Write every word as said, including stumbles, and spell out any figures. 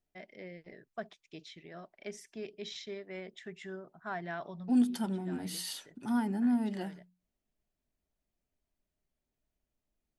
e, vakit geçiriyor. Eski eşi ve çocuğu hala onun birinci Unutamamış. ailesi. Aynen Bence öyle. öyle.